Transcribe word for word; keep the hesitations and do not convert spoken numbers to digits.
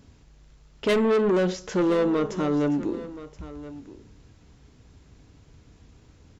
Cameron loves Telur Mata Lembu.